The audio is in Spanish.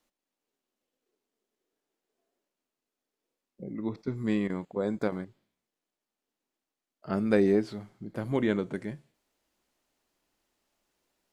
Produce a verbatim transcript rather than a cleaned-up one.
El gusto es mío, cuéntame. Anda y eso. ¿Me estás muriéndote qué?